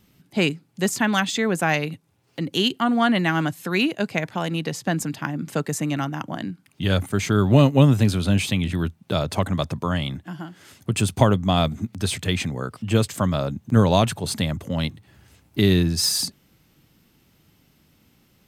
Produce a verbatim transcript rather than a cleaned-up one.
hey, this time last year was I an eight on one and now I'm a three? Okay, I probably need to spend some time focusing in on that one. Yeah, for sure. One one of the things that was interesting is you were uh, talking about the brain, uh-huh. which is part of my dissertation work. Just from a neurological standpoint, is